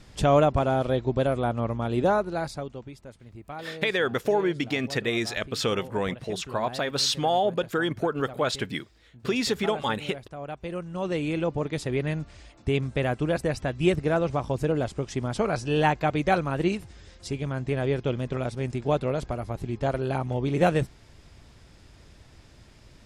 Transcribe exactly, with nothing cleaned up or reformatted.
Ahora para recuperar la normalidad, las autopistas principales. Hey there, before we begin today's episode of Growing Pulse Crops, I have a small but very important request of you. Please, if you don't mind, hit... Pero no de hielo porque se vienen temperaturas de hasta diez grados bajo cero en las próximas horas. La capital, Madrid, sí que mantiene abierto el metro las veinticuatro horas para facilitar la movilidad de